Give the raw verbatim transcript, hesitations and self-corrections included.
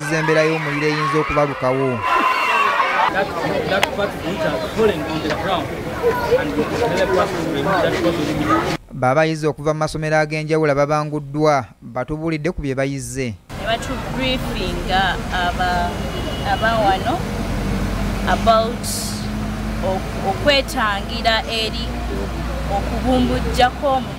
embeera y'omuliro eyinza okubalukawo. Babayizi okuva mu masomero ag'enjawulo babanguddwa batubuulidde ku bye bayize. Batubriefinga abawano about okwetangira eri okubumbujjako